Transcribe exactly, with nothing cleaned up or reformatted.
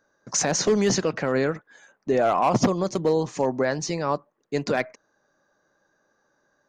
Successful musical career, they are also notable for branching out into acting.